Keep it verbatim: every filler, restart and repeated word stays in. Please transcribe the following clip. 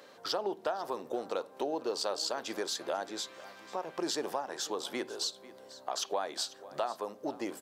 já lutavam contra todas as adversidades para preservar as suas vidas, as quais davam o devido